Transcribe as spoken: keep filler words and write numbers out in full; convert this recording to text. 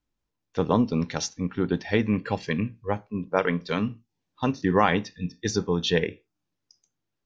The London cast included Hayden Coffin, Rapton Barrington, Huntley Wright and Isabel Jay.